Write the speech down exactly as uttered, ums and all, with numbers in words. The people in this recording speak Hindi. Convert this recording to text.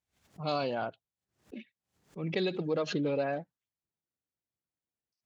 हाँ यार, उनके लिए तो बुरा फील हो रहा है।